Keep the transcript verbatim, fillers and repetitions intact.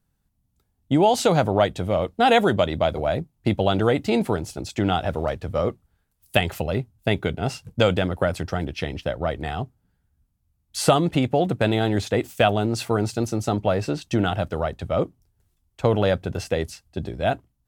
You also have a right to vote. Not everybody, by the way. People under eighteen, for instance, do not have a right to vote. Thankfully, thank goodness, though Democrats are trying to change that right now. Some people, depending on your state, felons, for instance, in some places, do not have the right to vote. Totally up to the states to do that.